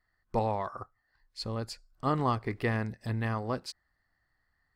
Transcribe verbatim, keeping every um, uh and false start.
bar. So let's unlock again, and now let's